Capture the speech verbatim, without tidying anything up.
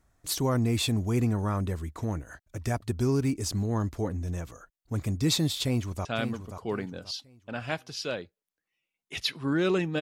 To our nation waiting around every corner, adaptability is more important than ever. When conditions change without time of recording this, and I have to say, it's really